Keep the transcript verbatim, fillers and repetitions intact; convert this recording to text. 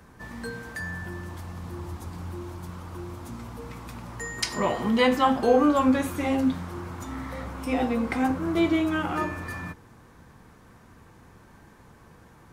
So, und jetzt noch oben so ein bisschen hier an den Kanten die Dinger ab.